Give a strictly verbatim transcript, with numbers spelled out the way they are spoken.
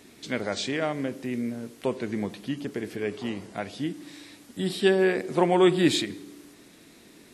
συνεργασία με την τότε Δημοτική και Περιφερειακή Αρχή είχε δρομολογήσει